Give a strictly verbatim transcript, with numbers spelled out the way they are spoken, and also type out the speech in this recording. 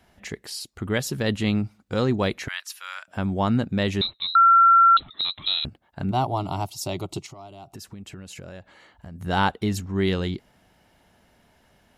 metrics: progressive edging, early weight transfer, and one that measures. And that one, I have to say, I got to try it out this winter in Australia, and that is really